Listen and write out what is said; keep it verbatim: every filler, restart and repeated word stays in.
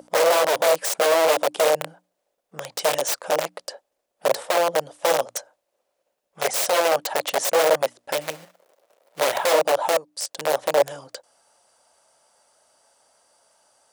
The lava wakes the love again, my tears collect, and fall and filter. My sorrow touches low with pain, my horrible hopes to nothing melt.